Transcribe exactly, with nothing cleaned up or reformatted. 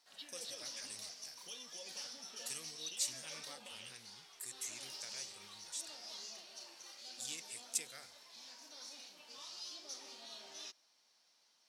퍼즐과 다름이 있다. 그러므로 진한과 반한이 그 뒤를 따라 일어난 것이다. 이에 백제가